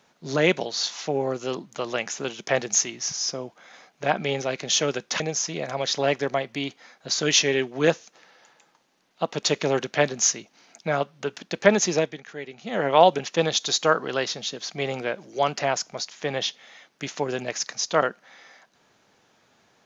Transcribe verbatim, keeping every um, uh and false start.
labels for the, the links, the dependencies. So that means I can show the dependency and how much lag there might be associated with a particular dependency. Now, the dependencies I've been creating here have all been finished to start relationships, meaning that one task must finish before the next can start.